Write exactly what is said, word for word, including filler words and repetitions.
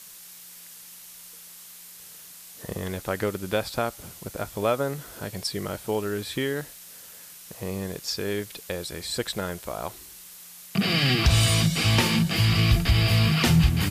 And if I go to the desktop with F eleven, I can see my folder is here, and it's saved as a six nine file.